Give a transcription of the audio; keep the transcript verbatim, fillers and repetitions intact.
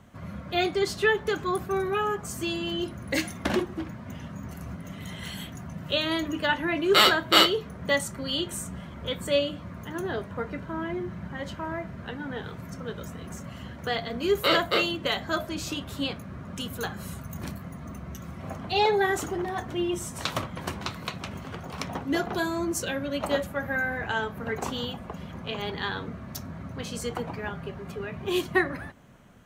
Indestructible for Roxy. And we got her a new fluffy that squeaks. It's a, I don't know, porcupine, hedgehog? I don't know. It's one of those things. But a new fluffy that hopefully she can't defluff. And last but not least, milk bones are really good for her, um, for her teeth. And um, when she's a good girl, I'll give them to her.